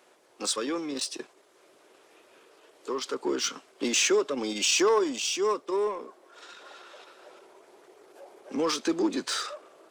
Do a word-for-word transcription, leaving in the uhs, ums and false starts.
на своем месте. Тоже такое же. И еще там, и еще, и еще, то может и будет